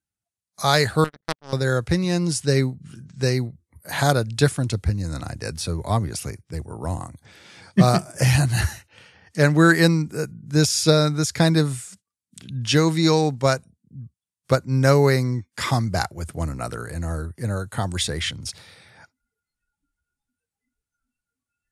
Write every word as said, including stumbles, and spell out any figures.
I heard a couple of their opinions. They they had a different opinion than I did, so obviously they were wrong. Uh, and and we're in this uh, this kind of jovial but but knowing combat with one another in our in our conversations.